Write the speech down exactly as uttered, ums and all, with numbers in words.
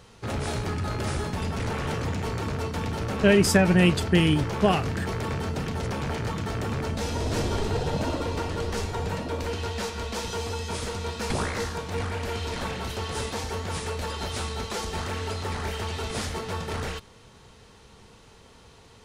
thirty-seven H P. Fuck.